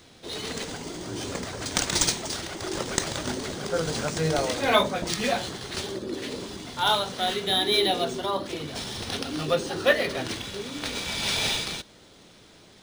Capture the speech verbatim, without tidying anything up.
هغه خالي دانې له بس راوخېده نو بس ښه دی که نه